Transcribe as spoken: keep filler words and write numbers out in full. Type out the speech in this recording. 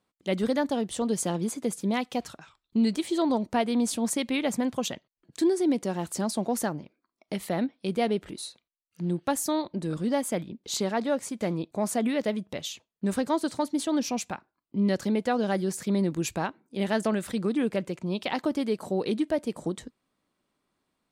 La durée d'interruption de service est estimée à quatre heures. Nous ne diffusons donc pas d'émissions C P U la semaine prochaine. Tous nos émetteurs hertziens sont concernés, F M et D A B plus. Nous passons de Rudasali, chez Radio Occitanie, qu'on salue à David Pêche. Nos fréquences de transmission ne changent pas. Notre émetteur de radio streamé ne bouge pas. Il reste dans le frigo du local technique, à côté des crocs et du pâté croûte.